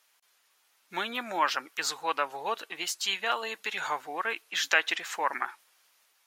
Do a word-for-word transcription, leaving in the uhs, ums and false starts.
Мы не можем из года в год вести вялые переговоры и ждать реформы.